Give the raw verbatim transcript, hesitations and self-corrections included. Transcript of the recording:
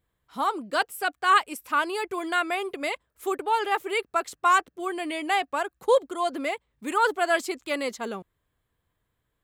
हम गत सप्ताह स्थानीय टूर्नामेन्टमे फुटबॉल रेफरीक पक्षपातपूर्ण निर्णय पर खूब क्रोधमे विरोध प्रदर्शित कयने छलहुँ।